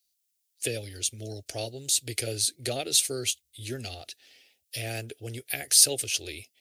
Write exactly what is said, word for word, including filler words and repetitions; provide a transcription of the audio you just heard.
failures, moral problems, because God is first, you're not. And when you act selfishly,